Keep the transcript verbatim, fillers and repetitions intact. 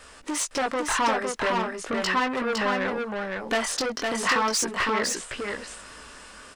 This double power has been, from time immemorial, vested in the House of Peers.